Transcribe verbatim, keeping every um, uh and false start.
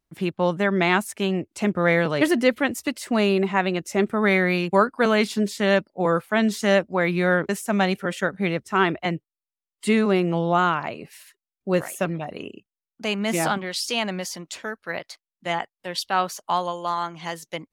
people, they're masking temporarily. There's a difference between having a temporary work relationship or friendship where you're with somebody for a short period of time and doing life with right. somebody. They misunderstand yeah. and misinterpret that their spouse all along has been